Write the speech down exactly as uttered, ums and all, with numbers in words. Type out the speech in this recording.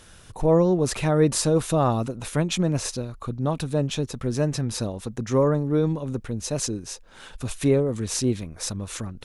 The quarrel was carried so far that the French minister could not venture to present himself at the drawing-room of the princesses for fear of receiving some affront.